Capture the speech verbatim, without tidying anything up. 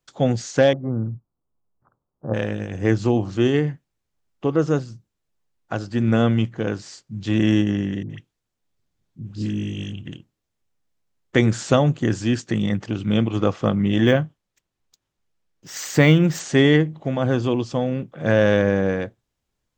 conseguem é, resolver todas as, as dinâmicas de, de tensão que existem entre os membros da família sem ser com uma resolução é,